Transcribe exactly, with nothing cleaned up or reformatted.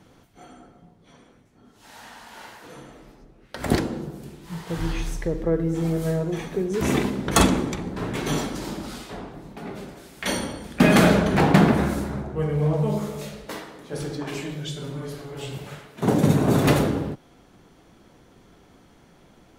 Металлическая прорезиненная ручка здесь. Двойный молоток. Сейчас я тебе чуть-чуть на штурмовой покажу.